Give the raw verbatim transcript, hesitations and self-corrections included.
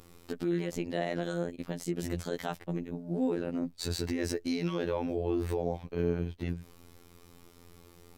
bølge af ting, der allerede i princippet skal træde i kraft om en uge eller noget. Så, så det er altså endnu et område, hvor øh, det